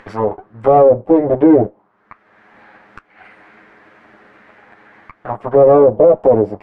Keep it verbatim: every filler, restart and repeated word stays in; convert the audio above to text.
It's a valid thing to do. I forgot all about that as a